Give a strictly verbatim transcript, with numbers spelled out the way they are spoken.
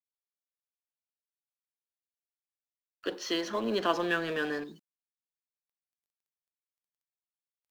그치. 성인이 다섯 명이면은.